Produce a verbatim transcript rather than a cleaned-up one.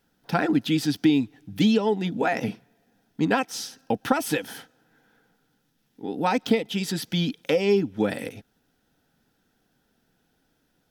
Time with Jesus being the only way. I mean, that's oppressive. Why can't Jesus be a way?